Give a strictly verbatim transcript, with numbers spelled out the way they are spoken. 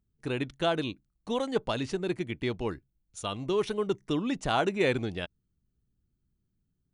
Credit കാഡിൽ കുറഞ്ഞ പലിശ നിരക്ക് കിട്ടിയപ്പോൾ സന്തോഷം കൊണ്ട് തുള്ളിച്ചാടുകയായിരുന്നു ഞാൻ.